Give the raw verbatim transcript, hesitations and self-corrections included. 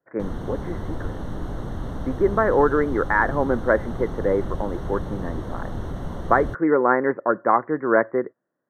What's your secret? Begin by ordering your at-home impression kit today for only fourteen ninety-five. Bite Clear aligners are doctor-directed